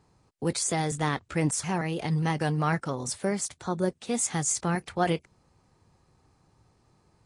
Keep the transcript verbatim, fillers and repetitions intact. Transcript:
which says that Prince Harry and Meghan Markle's first public kiss has sparked what it